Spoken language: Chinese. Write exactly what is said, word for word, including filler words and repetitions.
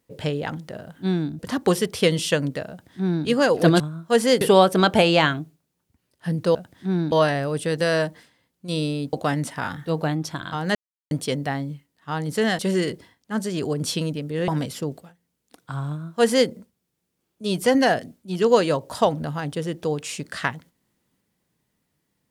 培养的，嗯，它不是天生的，嗯，因为我怎么或是说怎么培养很多，嗯，对，我觉得你多观察，多观察，好，那很简单，好，你真的就是让自己文青一点，比如说逛美术馆啊，或是你真的你如果有空的话，你就是多去看。